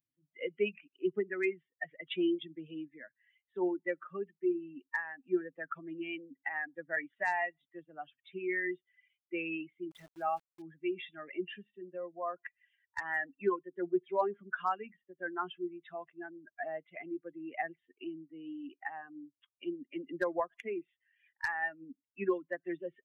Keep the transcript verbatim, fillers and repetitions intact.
a big, when there is a, a change in behaviour. So there could be, um, you know, that they're coming in, um, they're very sad, there's a lot of tears, they seem to have lost motivation or interest in their work, um, you know, that they're withdrawing from colleagues, that they're not really talking on uh, to anybody else in the um, in, in, in their workplace. Um, you know, that there's a,